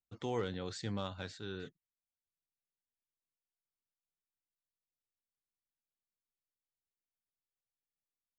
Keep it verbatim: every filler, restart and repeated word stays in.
多人游戏吗？还是